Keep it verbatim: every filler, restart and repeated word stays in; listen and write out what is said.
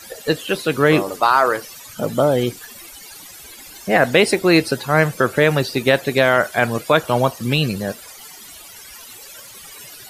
it's just a great coronavirus. Oh boy. Yeah, basically it's a time for families to get together and reflect on what the meaning is.